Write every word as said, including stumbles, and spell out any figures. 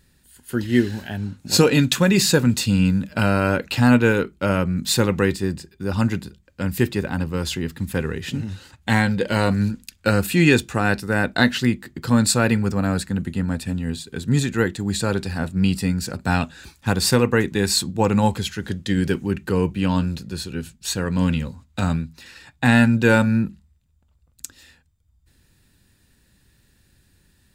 for you? And what? So in twenty seventeen, uh, Canada um, celebrated the one hundred fiftieth anniversary of Confederation. Mm-hmm. And um, a few years prior to that, actually coinciding with when I was going to begin my tenure as, as music director, we started to have meetings about how to celebrate this, what an orchestra could do that would go beyond the sort of ceremonial. Um, and... Um,